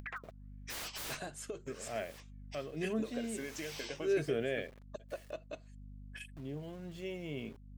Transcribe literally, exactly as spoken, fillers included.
あ、そうです。はい。あの日本人すれ違ってるかもしれないですよね。日本人